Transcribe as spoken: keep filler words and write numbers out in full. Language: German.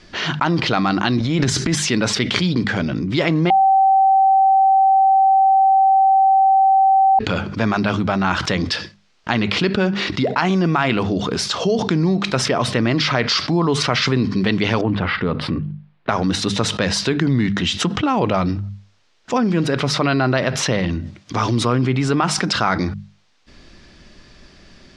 Anklammern an jedes bisschen, das wir kriegen können, wie ein Klippe, wenn man darüber nachdenkt. Eine Klippe, die eine Meile hoch ist, hoch genug, dass wir aus der Menschheit spurlos verschwinden, wenn wir herunterstürzen. Darum ist es das Beste, gemütlich zu plaudern. Wollen wir uns etwas voneinander erzählen? Warum sollen wir diese Maske tragen?